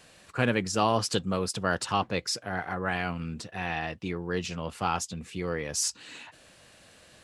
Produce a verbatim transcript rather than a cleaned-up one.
kind of exhausted most of our topics are around uh, the original Fast and Furious.